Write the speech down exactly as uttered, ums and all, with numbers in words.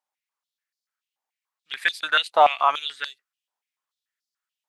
الفلفل ده يا اسطى اعمله ازاي؟